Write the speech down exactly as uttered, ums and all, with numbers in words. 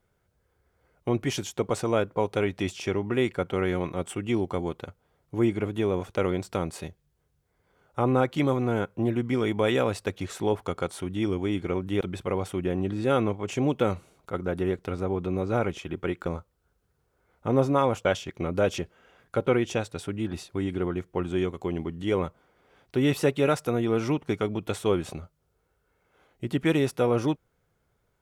Он пишет, что посылает полторы тысячи рублей, которые он отсудил у кого-то, выиграв дело во второй инстанции. Анна Акимовна не любила и боялась таких слов, как «отсудил» и «выиграл дело». Без правосудия нельзя, но почему-то, когда директор завода Назарыч или Прикола, она знала, что ящик на даче, которые часто судились, выигрывали в пользу ее какое-нибудь дело, то ей всякий раз становилось жутко и как будто совестно. И теперь ей стало жутко,